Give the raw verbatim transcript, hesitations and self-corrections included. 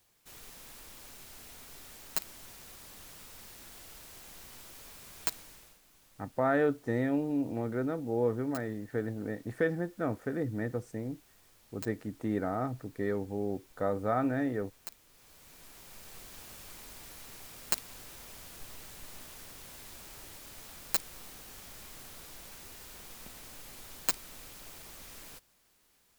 Rapaz, eu tenho um- uma grana boa, viu? Mas infelizmente, infelizmente não, felizmente assim, vou ter que tirar, porque eu vou casar, né? E eu,